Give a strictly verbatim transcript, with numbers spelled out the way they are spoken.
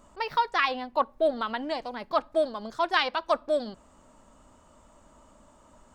ไม่เข้าใจไงกดปุ่มอะมันเหนื่อยตรงไหนกดปุ่มอะมึงเข้าใจปะกดปุ่ม